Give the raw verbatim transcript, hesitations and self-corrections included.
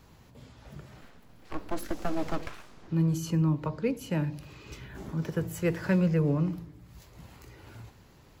После того, как нанесено покрытие, вот этот цвет хамелеон,